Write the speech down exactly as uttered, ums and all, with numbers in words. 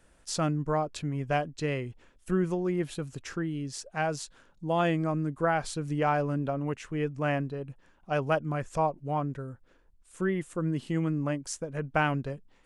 sun brought to me that day through the leaves of the trees, as, lying on the grass of the island on which we had landed, I let my thought wander, free from the human links that had bound it,